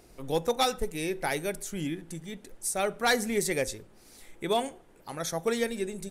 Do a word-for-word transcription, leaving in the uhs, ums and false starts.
গতকাল থেকে টাইগার থ্রির টিকিট সারপ্রাইজলি এসে গেছে এবং আমরা সকলেই জানি যেদিন